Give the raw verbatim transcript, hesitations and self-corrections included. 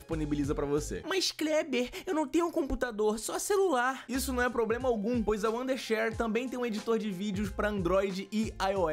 disponibiliza pra você. Mas Kleber, eu não tenho um computador, só celular. Isso não é problema algum, pois a Wondershare também tem um editor de vídeos pra Android e iOS.